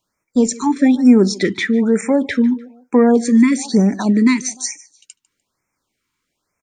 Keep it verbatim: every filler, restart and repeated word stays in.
is often used to refer to birds nesting and nests.